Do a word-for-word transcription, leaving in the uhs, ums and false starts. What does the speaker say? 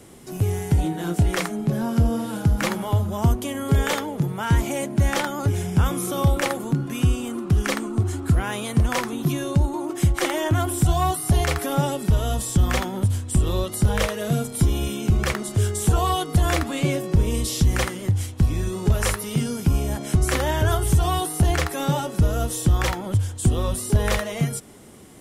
Enough is enough. No more walking around with my head down. I'm so over being blue, crying over you. And I'm so sick of love songs, so tired of tears, so done with wishing you were still here. Said I'm so sick of love songs, so sad and